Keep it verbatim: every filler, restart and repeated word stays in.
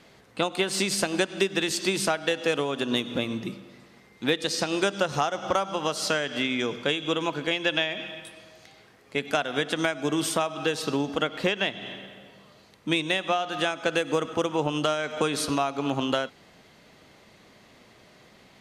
क्योंकि असी संगत की दृष्टि साडे ते रोज़ नहीं पैंदी। विच संगत हर प्रभ वसै जीओ। कई गुरमुख कहते ने कि घर विच मैं गुरु साहब दे स्वरूप रखे ने, महीने बाद जां कदे गुरपुरब हुंदा है, कोई समागम हुंदा है,